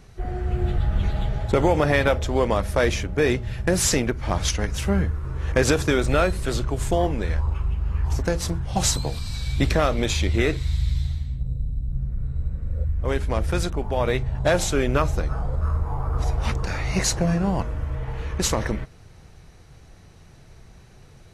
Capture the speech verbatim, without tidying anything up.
So I brought my hand up to where my face should be, and it seemed to pass straight through, as if there was no physical form there. I thought, that's impossible. You can't miss your head. I went for my physical body, absolutely nothing. I thought, what the heck's going on? It's like a